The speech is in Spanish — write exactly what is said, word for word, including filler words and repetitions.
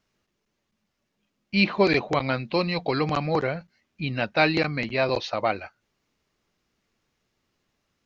Hijo de Juan Antonio Coloma Mora y Natalia Mellado Zavala.